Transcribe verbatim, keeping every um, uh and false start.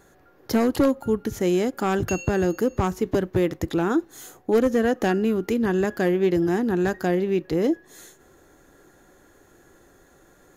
சௌசௌ கூட்டு செய்ய கால் கப் அளவுக்கு பாசிப்பருப்பு எடுத்துக்கலாம். ஒரு தடவை தண்ணி ஊற்றி நல்லா கழுவிடுங்க. நல்லா கழுவிட்டு